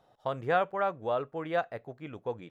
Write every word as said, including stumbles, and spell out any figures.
সন্ধিয়াৰ পৰা গোৱালপৰীয়া একুঁকি লোকগীত